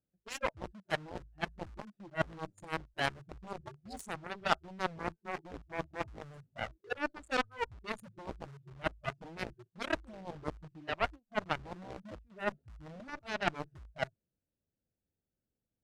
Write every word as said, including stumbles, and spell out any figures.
Pero eso también hace cultivarse para que y se vuelva una moto un poco inestable. Pero eso es algo que se puede solucionar fácilmente. Yo recomiendo que si la vas a usar bajo una velocidad, muy rara vez